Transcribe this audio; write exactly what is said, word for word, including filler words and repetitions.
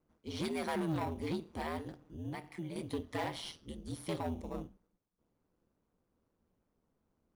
généralement gris pâle, maculé de taches de différents bruns.